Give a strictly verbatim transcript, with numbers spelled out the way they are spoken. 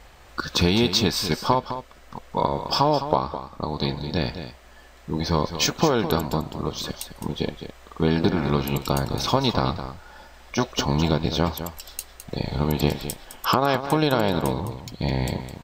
그 제이에이치에스 파워, 어, 파워바라고 되어 있는데, 여기서 슈퍼웰드 한번 눌러주세요. 그럼 이제 웰드를 눌러주니까 이제 선이 다 쭉 정리가 되죠. 네, 그럼 이제 하나의 폴리라인으로 예,